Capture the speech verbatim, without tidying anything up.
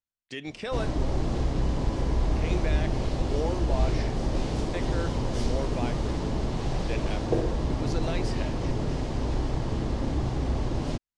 Didn't kill it. Came back more lush, thicker, and more vibrant than ever. It was a nice hedge.